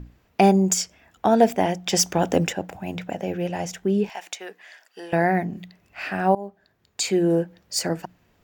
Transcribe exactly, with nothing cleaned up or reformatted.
And all of that just brought them to a point where they realized we have to learn how to survive